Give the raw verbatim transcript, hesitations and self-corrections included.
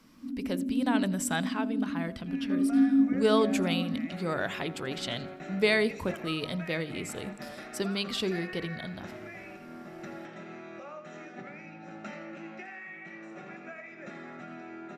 because being out in the sun, having the higher temperatures will drain your hydration very quickly and very easily. So make sure you're getting enough.